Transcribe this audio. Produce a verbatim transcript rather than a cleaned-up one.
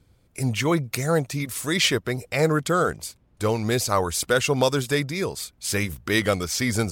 Enjoy guaranteed free shipping and returns. Don't miss our special Mother's Day deals. Save big on the season's